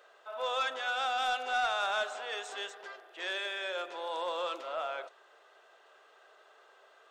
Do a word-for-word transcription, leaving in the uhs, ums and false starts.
Πουνιά να ζήσεις και μοναχ